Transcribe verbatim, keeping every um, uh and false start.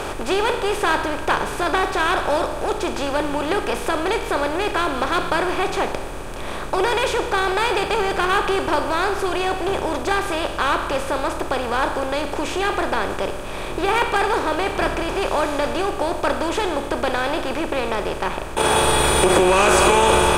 जीवन की सात्विकता, सदाचार और उच्च जीवन मूल्यों के सम्मिलित समन्वय का महापर्व है छठ। उन्होंने शुभकामनाएं देते हुए कहा कि भगवान सूर्य अपनी ऊर्जा से आपके समस्त परिवार को नई खुशियां प्रदान करे। यह पर्व हमें प्रकृति और नदियों को प्रदूषण मुक्त बनाने की भी प्रेरणा देता है। उपवास को